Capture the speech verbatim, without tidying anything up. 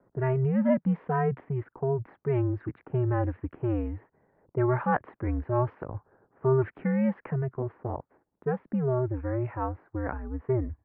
but I knew that besides these cold springs which came out of the caves, there were hot springs also, full of curious chemical salts, just below the very house where I was in.